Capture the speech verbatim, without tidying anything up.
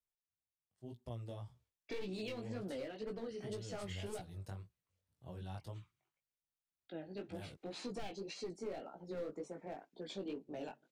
Foodpanda，对，一用它就没了，这个东西它就消失了。我會拉通。对，它就不不附在这个世界了，它就 disappear， 就彻底没了。